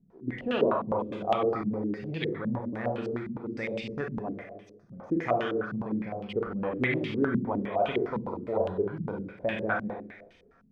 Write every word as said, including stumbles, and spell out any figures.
the Kerouac was obviously he hit a grand slam this week with the Saints. He's hitting like six hundred or something kind of triple A. I mean, he's really playing well. I think it's close to four hundred. He's been fantastic.